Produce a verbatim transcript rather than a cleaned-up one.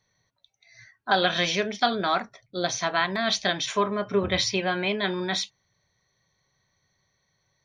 A les regions del nord, la sabana es transforma progressivament en un espai natural.